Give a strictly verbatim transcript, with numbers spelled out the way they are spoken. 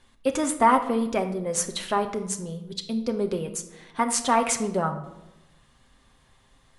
It is that very tenderness which frightens me, which intimidates, and strikes me dumb.